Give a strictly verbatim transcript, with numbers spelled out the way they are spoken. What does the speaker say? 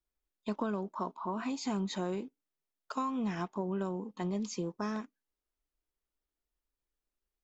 有個老婆婆喺上水江雅寶路等緊小巴